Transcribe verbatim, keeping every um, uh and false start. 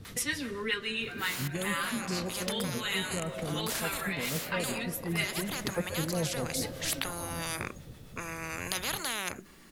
This is really my matte full glam full coverage. I use this. Для этого меня отложилось, что, наверное,